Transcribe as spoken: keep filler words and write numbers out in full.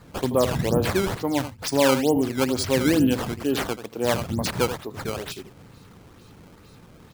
государству российскому. Слава Богу, с благословения Святейшего Патриарха Московского Патриаршего.